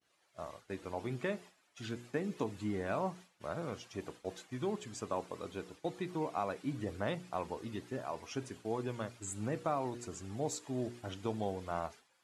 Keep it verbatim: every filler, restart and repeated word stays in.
tejto novinke. Čiže tento diel, či je to podtitul, či by sa dalo povedať, že je to podtitul, ale ideme, alebo idete, alebo všetci pôjdeme z Nepálu cez Moskvu až domov na